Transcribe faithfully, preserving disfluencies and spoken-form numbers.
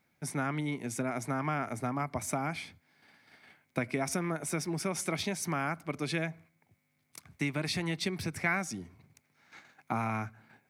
známý, známá, známá pasáž, tak já jsem se musel strašně smát, protože ty verše něčím předchází. A